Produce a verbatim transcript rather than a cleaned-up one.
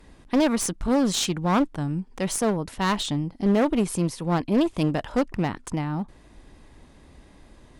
I never supposed she'd want them. They're so old-fashioned, and nobody seems to want anything but hooked mats now.